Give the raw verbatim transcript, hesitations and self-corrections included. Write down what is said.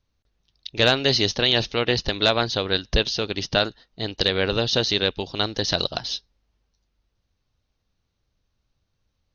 Grandes y extrañas flores temblaban sobre el terso cristal entre verdosas y repugnantes algas.